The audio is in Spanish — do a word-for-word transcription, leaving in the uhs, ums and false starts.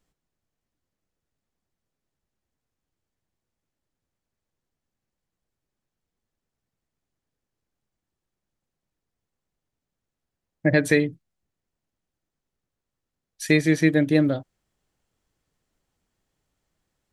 Sí, sí, sí, sí, te entiendo.